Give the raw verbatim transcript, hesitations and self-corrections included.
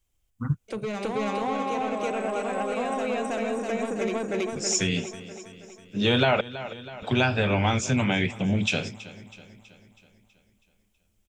Estúpido amor, quiero, quiero, quiero, quiero, o sea, me gustan ese tipo de películas. Sí, yo la verdad, películas de romance no me he visto muchas.